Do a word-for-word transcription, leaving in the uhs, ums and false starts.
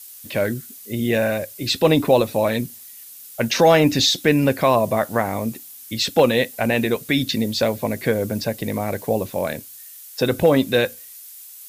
he uh, he spun in qualifying, and trying to spin the car back round, he spun it and ended up beaching himself on a curb and taking him out of qualifying, to the point that